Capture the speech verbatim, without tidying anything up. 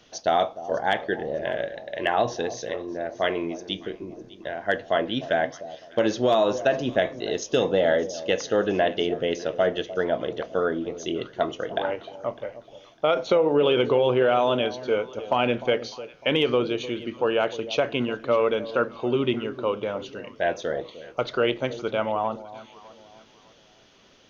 desktop for accurate uh, analysis and uh, finding these deep, uh, hard to find defects, but as well as that defect is still there. It gets stored in that database, so if I just bring up my defer, you can see it comes right back. Right. Okay. Uh, so really the goal here, Alan, is to, to find and fix any of those issues before you actually check in your code and start polluting your code downstream. That's right. That's great. Thanks for the demo, Alan.